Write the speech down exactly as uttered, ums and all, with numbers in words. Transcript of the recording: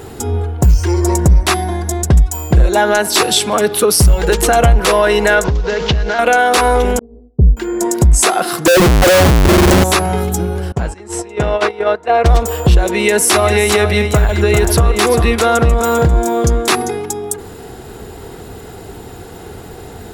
دلم از چشمای تو ساده ترن، وای نبوده کنارم، سخته از این سیاهی ها درام، شبیه سایه بی پرده تو بودی برام.